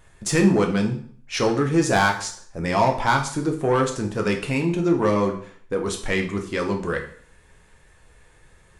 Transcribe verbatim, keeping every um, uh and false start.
The Tin Woodman shouldered his axe, and they all passed through the forest until they came to the road that was paved with yellow brick.